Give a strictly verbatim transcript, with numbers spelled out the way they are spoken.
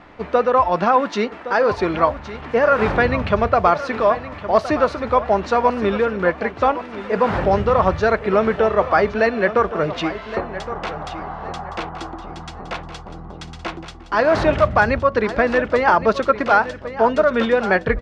उत्पादर अधा होची आयोसिल यार रिफाइनिंग क्षमता वार्षिक अस्सी दशमिक पंचावन मिलियन मेट्रिक टन एवं पंदर हजार किलोमीटर पाइपलाइन नेटवर्क रही। आयोसिल पानीपत रिफाइनरी आवश्यक पंदर मिलियन मेट्रिक